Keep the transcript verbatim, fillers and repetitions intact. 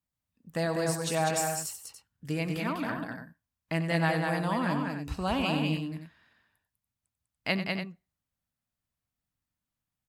there was just the encounter. And then I went on playing and, and